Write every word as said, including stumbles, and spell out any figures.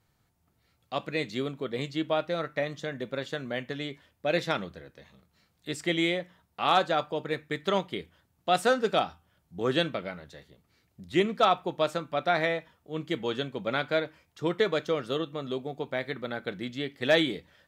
اپنے جیون کو نہیں جی پاتے اور ٹینشن، ڈپریشن، مینٹلی پریشان ہوتے رہتے ہیں. اس کے لیے آج آپ کو اپنے پتروں کے پسند کا بھوجن پکانا چاہیے. جن کا آپ کو پسند پتا ہے ان کے بھوجن کو بنا کر چھوٹے بچوں اور ضرورت مند لوگوں کو پیکٹ بنا کر دیجیے، کھلائیے.